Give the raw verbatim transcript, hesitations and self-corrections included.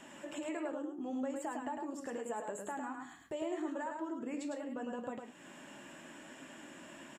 खेडवरून मुंबई सांताक्रूजकडे जात असताना पेण हमरापूर ब्रिजवरील बंद पडले